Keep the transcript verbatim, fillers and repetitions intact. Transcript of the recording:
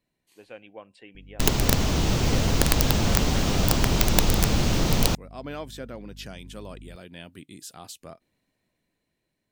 there's only one team in yellow. I mean, obviously, I don't want to change. I like yellow now, but it's us, but